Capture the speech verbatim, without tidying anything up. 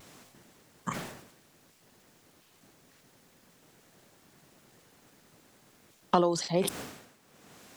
خلاص هاجي